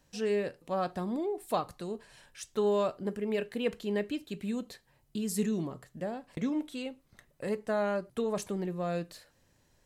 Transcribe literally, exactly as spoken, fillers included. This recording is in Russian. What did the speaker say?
же по тому факту, что, например, крепкие напитки пьют из рюмок, да? Рюмки – это то, во что наливают